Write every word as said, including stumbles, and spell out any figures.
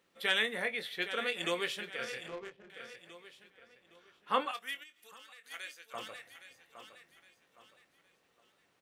Challenge है कि इस क्षेत्र में इनोवेशन कैसे हम अभी भी पुराने ढांचे से चल रहे हैं।